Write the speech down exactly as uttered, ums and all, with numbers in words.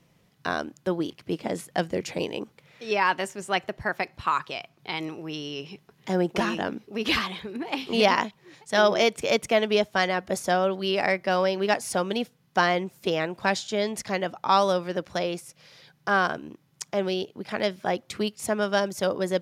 um, the week because of their training. Yeah, this was like the perfect pocket, and we and we got we, him. We got him. Yeah, so it's it's going to be a fun episode. We are going. We got so many fun fan questions, kind of all over the place, um, and we we kind of like tweaked some of them, so it was a